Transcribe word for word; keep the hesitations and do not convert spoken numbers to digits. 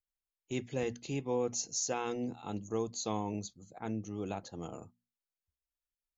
He played keyboards, sang, and wrote songs with Andrew Latimer.